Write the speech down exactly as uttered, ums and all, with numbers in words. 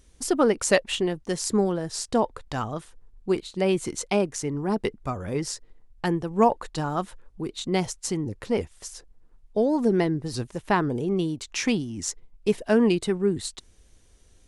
Possible exception of the smaller stock dove, which lays its eggs in rabbit burrows, and the rock dove, which nests in the cliffs. All the members of the family need trees, if only to roost.